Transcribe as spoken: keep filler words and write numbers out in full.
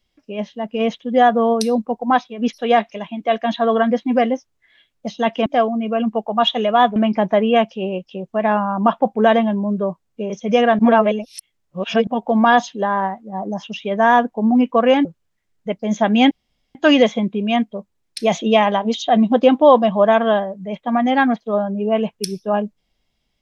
que es la que he estudiado yo un poco más y he visto ya que la gente ha alcanzado grandes niveles, es la que a un nivel un poco más elevado. Me encantaría que, que fuera más popular en el mundo, que sería grande. Soy un poco más la, la, la sociedad común y corriente de pensamiento y de sentimiento, y así a la, al mismo tiempo mejorar de esta manera nuestro nivel espiritual.